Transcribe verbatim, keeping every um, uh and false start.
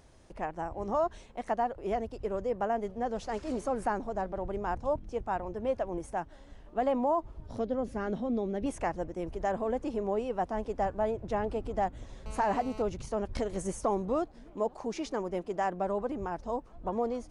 کردن. اونها اینقدر یعنی که اراده بلند نداشتن که مثال زنها در برابر مردها تیر پرونده میتوانستن، ولی ما خود را زنها نامنویس کرده بودیم که در حالت حمایت وطن که در جنگی که در سرحد تاجیکستان و قرقیزستان بود، ما کوشش نمودیم که در برابر مردها به ما نیز